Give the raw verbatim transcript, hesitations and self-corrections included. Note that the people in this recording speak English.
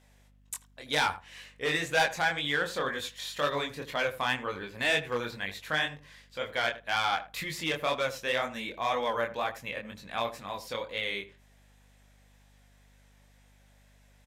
yeah, it is that time of year, so we're just struggling to try to find where there's an edge, where there's a nice trend. So I've got uh, two C F L bets today on the Ottawa Red Blacks and the Edmonton Elks, and also a